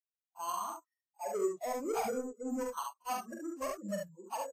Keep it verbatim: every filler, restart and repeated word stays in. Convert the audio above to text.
đó, tại vì em rất là đưa đưa vô học không, nó cứ nói thì mình cũng phải